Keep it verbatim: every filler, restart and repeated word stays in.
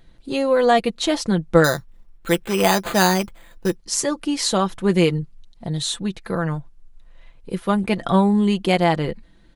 You were like a chestnut burr, prickly outside, but silky soft within, and a sweet kernel. If one can only get at it.